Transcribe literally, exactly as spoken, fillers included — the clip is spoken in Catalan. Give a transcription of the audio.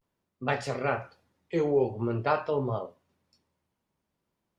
Vaig errat: heu augmentat el mal.